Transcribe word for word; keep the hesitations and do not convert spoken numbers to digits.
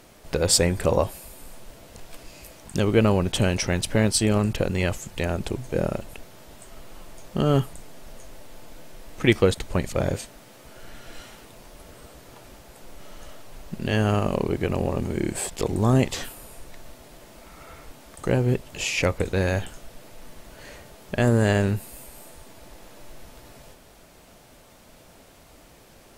the same color. Now we're going to want to turn transparency on, turn the alpha down to about uh, pretty close to zero point five. Now we're going to want to move the light, grab it, chuck it there, and then